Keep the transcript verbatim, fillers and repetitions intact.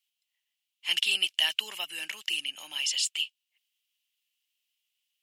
Hän kiinnittää turvavyön rutiininomaisesti.